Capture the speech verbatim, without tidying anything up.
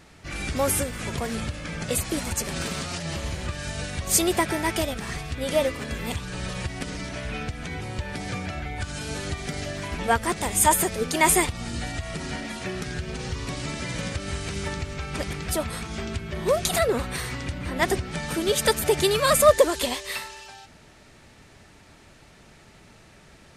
もうすぐここに エスピー たちが来る。死にたくなければ逃げることね。分かったらさっさと行きなさい。ちょ、本気なの？あなた国一つ敵に回そうってわけ？